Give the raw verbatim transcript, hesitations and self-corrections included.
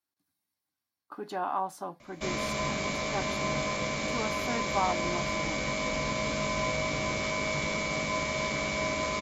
Kuja also produced an introduction to a third volume of the work.